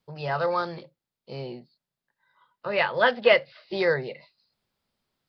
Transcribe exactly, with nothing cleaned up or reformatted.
The other one is, oh yeah, let's get serious.